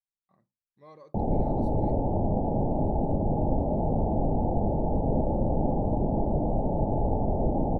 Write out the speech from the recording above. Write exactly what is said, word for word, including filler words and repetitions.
آه. ما وراء الطبيعة ده اسمه ايه؟